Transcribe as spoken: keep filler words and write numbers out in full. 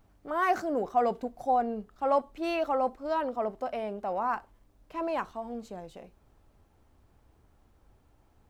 ไม่คือหนูเคารพทุกคนเคารพพี่เคารพเพื่อนเคารพตัวเองแต่ว่าแค่ไม่อยากเข้าห้องเชียร์เฉย